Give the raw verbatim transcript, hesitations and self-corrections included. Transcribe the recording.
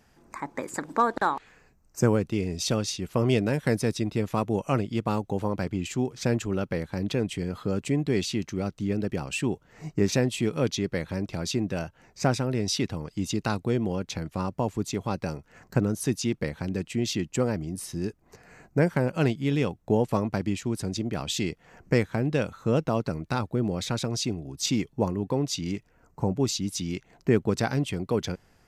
台北采访报道。在外电消息方面，南韩在今天发布二零一八国防白皮书，删除了北韩政权和军队系主要敌人的表述，也删去遏制北韩挑衅的杀伤链系统以及大规模惩罚报复计划等可能刺激北韩的军事专案名词。南韩二零一六国防白皮书曾经表示，北韩的核导等大规模杀伤性武器、网络攻击、恐怖袭击对国家安全构成